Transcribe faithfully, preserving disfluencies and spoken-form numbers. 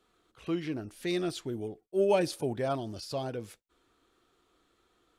inclusion and fairness, we will always fall down on the side of